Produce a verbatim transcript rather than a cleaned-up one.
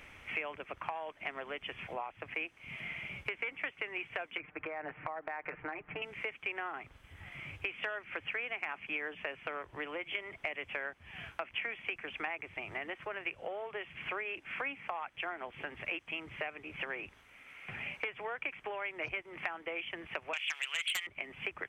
field of occult and religious philosophy. His interest in these subjects began as far back as nineteen fifty-nine. He served for three and a half years as the religion editor of Truth Seekers magazine, and it's one of the oldest free, free thought journals since eighteen seventy-three. His work exploring the hidden foundations of Western religion and secret